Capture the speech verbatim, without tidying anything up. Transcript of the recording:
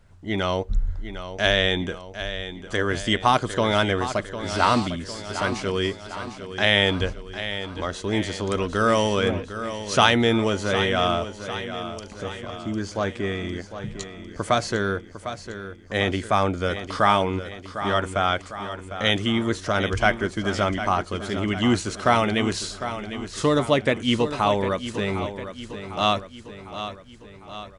you know, you know, and and there was the apocalypse going on. There was like zombies essentially, and and Marceline's just a little girl, and Simon was a uh, he was like a professor, professor, and he found the crown, the artifact, and he was trying to protect her through the zombie apocalypse, and he would use this crown, and it was sort of like that evil power-up thing. Uh,